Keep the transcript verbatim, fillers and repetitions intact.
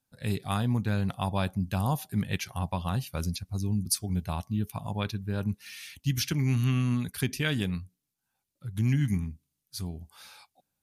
A I-Modellen arbeiten darf im H R-Bereich, weil es sind ja personenbezogene Daten, die hier verarbeitet werden, die bestimmten Kriterien genügen. So.